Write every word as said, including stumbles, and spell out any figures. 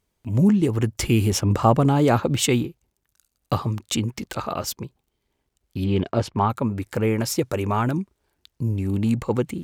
मूल्यवृद्धेः सम्भावनायाः विषये अहं चिन्तितः अस्मि, येन अस्माकं विक्रयणस्य परिमाणं न्यूनीभवति।